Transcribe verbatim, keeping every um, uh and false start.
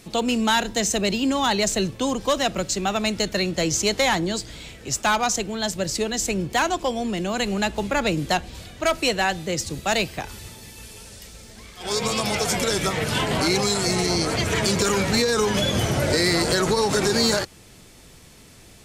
Tommy Marte Severino, alias El Turco, de aproximadamente treinta y siete años, estaba, según las versiones, sentado con un menor en una compraventa, propiedad de su pareja. Estamos en una motocicleta y, y interrumpieron eh, el juego que tenía.